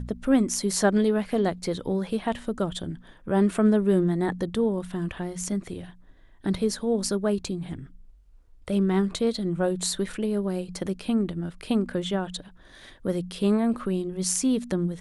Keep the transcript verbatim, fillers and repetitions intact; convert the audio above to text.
The prince, who suddenly recollected all he had forgotten, ran from the room and at the door found Hyacinthia, and his horse awaiting him. They mounted and rode swiftly away to the kingdom of King Kojata, where the king and queen received them with